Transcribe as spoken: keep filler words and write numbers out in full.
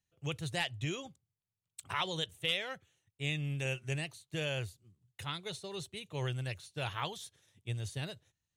what does that do? How will it fare in the, the next uh, Congress, so to speak, or in the next uh, House, in the Senate?